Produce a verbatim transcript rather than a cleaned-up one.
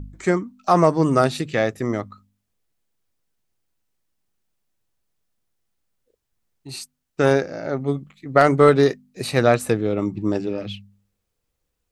Hüküm ama bundan şikayetim yok. İşte e, bu ben böyle şeyler seviyorum, bilmeceler.